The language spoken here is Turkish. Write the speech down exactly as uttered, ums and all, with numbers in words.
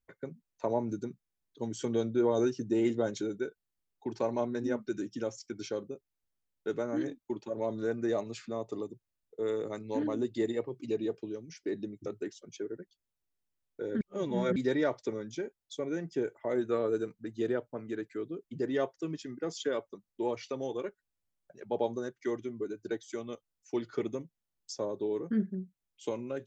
yakın. Tamam dedim. Komisyon döndü bana dedi ki değil bence dedi. Kurtarma hamleni yap dedi. İki lastik de dışarıda. Ve ben hani kurtarma hamlelerini de yanlış falan hatırladım. Ee, hani normalde geri yapıp ileri yapılıyormuş. Belli miktar direksiyon çevirerek. Ee, onu ileri yaptım önce. Sonra dedim ki hayda dedim geri yapmam gerekiyordu. İleri yaptığım için biraz şey yaptım. Doğaçlama olarak. Hani babamdan hep gördüğüm böyle direksiyonu full kırdım sağa doğru. Hı hı. Sonra